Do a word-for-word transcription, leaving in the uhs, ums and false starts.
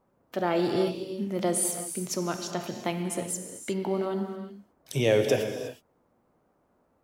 variety. There has been so much different things that's been going on. Yeah, we've def-